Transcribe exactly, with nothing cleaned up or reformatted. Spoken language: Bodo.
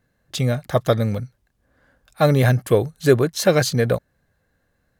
आथिंआ थाबथादोंमोन। आंनि हान्थुआव जोबोद सागासिनो दं।